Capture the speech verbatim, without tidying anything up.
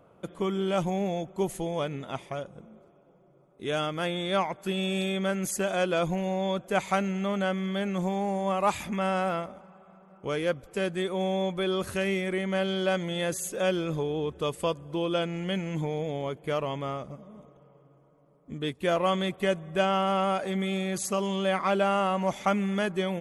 كن له كفوا أحد. يا من يعطي من سأله تحننا منه ورحمة، ويبتدئ بالخير من لم يسأله تفضلا منه وكرما. بكرمك الدائم صل على محمد